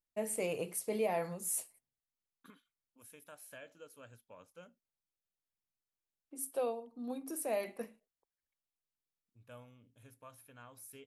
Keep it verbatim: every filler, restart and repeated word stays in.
Eu sei, Expelliarmus. Você está certo da sua resposta? Estou muito certa. Então, resposta final C,